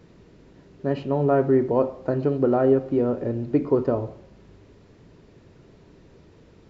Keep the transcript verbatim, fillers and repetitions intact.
National Library Board Tanjong Berlayer Pier and Big Hotel